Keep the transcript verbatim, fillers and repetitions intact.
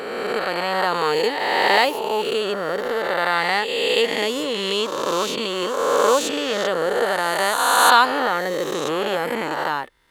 பதினைந்தாம் ஆண்டில் லைஃப் ஓகேயின் மருத்துவரான ஏக் நயி உம்மீத் ரோஷினியில் ரோஷினி என்ற மருத்துவராக சாஹில் ஆனந்துக்கு ஜோடியாக நடித்தார்.